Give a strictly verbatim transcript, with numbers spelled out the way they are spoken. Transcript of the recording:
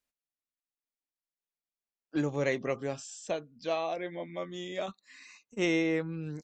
Lo vorrei proprio assaggiare, mamma mia. E,